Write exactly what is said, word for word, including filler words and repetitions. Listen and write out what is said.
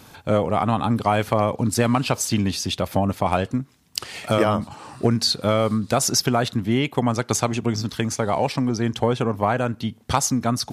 äh, oder anderen Angreifer und sehr mannschaftsdienlich sich da vorne verhalten. Ja. Ähm, und ähm, das ist vielleicht ein Weg, wo man sagt, das habe ich übrigens im Trainingslager auch schon gesehen, Teuchert und Weidand, die passen ganz gut